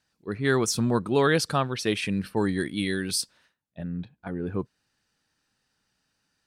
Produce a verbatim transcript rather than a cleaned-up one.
we're here with some more glorious conversation for your ears, and I really hope